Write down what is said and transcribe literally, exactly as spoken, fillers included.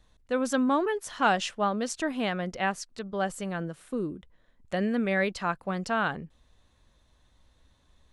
There was a moment's hush while Mister Hammond asked a blessing on the food. Then the merry talk went on.